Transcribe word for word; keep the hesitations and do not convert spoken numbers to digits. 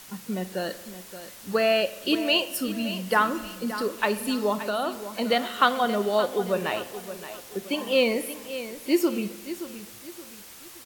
method, where inmates will be dunked into icy water and then hung on a wall overnight. The thing is, this will be